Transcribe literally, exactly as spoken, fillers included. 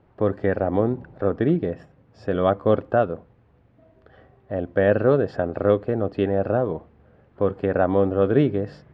porque Ramón Rodríguez se lo ha cortado. El perro de San Roque no tiene rabo, porque Ramón Rodríguez